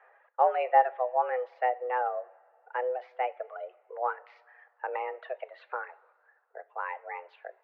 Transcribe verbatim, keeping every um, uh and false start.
Only that if a woman said no, unmistakably, once, a man took it as final, replied Ransford.